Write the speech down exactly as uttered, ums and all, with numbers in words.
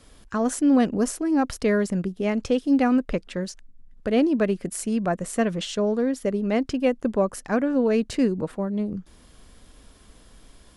Allison went whistling upstairs and began taking down the pictures, but anybody could see by the set of his shoulders that he meant to get the books out of the way too before noon.